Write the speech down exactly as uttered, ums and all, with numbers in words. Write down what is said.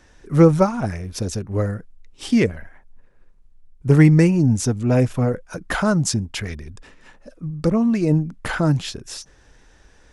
revives, as it were, here. The remains of life are concentrated, but only in conscious,